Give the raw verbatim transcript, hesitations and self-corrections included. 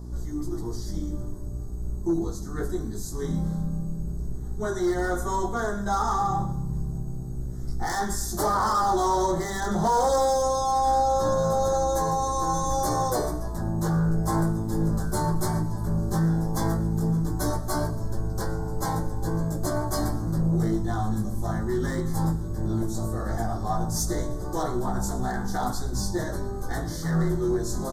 cute little sheep who was drifting to sleep when the earth opened up and swallowed him whole. Way down in the fiery lake, Lucifer had a lot at stake, but he wanted some lamb chops instead, and Sherry Lewis was